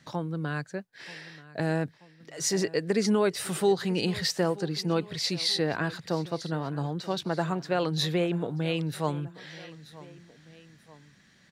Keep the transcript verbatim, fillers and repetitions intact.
schande maakte. Uh, ze, er is nooit vervolging ingesteld. Er is nooit precies uh, aangetoond wat er nou aan de hand was. Maar er hangt wel een zweem omheen van...